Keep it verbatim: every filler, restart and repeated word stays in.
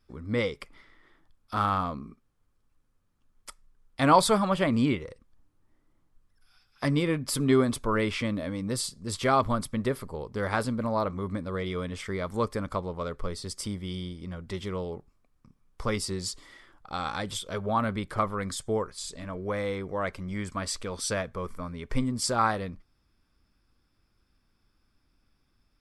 would make. Um, and also how much I needed it. I needed some new inspiration. I mean, this this job hunt's been difficult. There hasn't been a lot of movement in the radio industry. I've looked in a couple of other places, T V, you know, digital places. Uh, I just I want to be covering sports in a way where I can use my skill set both on the opinion side and